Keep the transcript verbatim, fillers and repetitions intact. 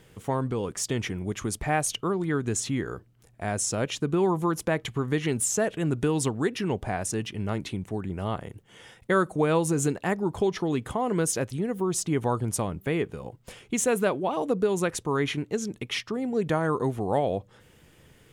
the Farm Bill extension, which was passed earlier this year. As such, the bill reverts back to provisions set in the bill's original passage in nineteen forty-nine. Eric Wales is an agricultural economist at the University of Arkansas in Fayetteville. He says that while the bill's expiration isn't extremely dire overall,